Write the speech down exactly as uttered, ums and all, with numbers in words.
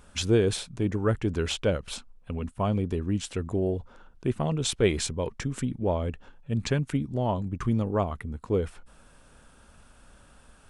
this, they directed their steps, and when finally they reached their goal, they found a space about two feet wide and ten feet long between the rock and the cliff.